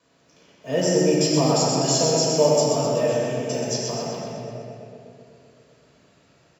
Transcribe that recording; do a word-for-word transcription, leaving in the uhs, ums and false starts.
As the weeks passed, my son's thoughts about death intensified.